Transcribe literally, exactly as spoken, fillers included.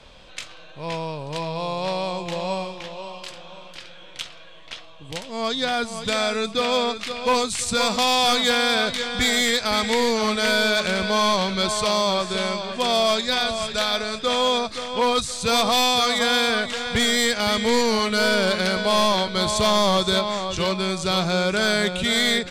وای از درد و غصه های بی امون امام صادق، وای از درد و غصه های بی امون امام صادق. شد زهره کی